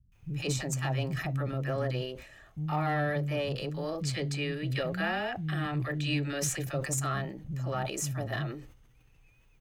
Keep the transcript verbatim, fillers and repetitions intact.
patients having hypermobility, are they able to do yoga, um, or do you mostly focus on Pilates for them?